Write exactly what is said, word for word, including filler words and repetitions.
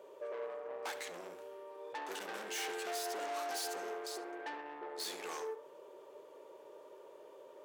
اکنون دل من شکسته و خسته است، زیرا